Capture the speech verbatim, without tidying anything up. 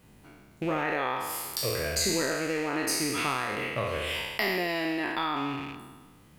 ride off okay. to wherever they wanted to hide. Okay. And then um,